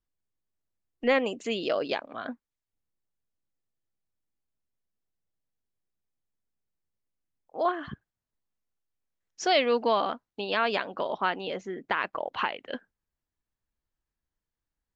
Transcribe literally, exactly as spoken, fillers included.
那你自己有养吗？哇，所以如果你要养狗的话，你也是大狗派的。